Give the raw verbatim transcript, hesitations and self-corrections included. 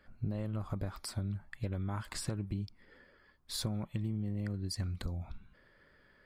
Neil Robertson et le Mark Selby sont éliminés au deuxième tour.